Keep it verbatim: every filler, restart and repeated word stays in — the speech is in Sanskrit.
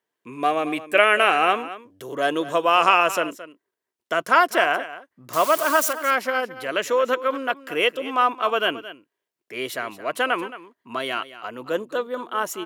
मम मित्राणां दुरनुभवाः आसन्, तथा च भवतः सकाशात् जलशोधकं न क्रेतुं माम् अवदन्। तेषां वचनं मया अनुगन्तव्यम् आसीत्।